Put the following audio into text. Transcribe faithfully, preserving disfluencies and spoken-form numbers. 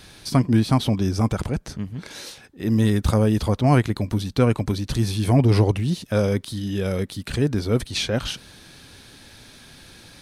cinq musiciens sont des interprètes. Mmh. Et, mais travaille étroitement avec les compositeurs et compositrices vivants d'aujourd'hui euh, qui, euh, qui créent des œuvres, qui cherchent